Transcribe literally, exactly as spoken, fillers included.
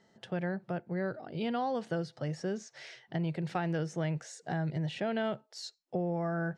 Twitter, but we're in all of those places, and you can find those links um, in the show notes or